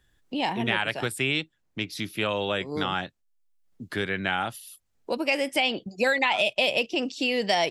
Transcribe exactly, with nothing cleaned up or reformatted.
yeah, one hundred percent. Inadequacy makes you feel like Ooh. Not good enough. Well, because it's saying you're not, it, it can cue the